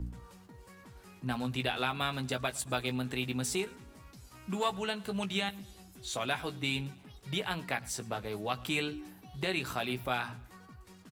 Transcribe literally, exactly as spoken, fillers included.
Namun tidak lama menjabat sebagai menteri di Mesir, dua bulan kemudian Salahuddin diangkat sebagai wakil dari Khalifah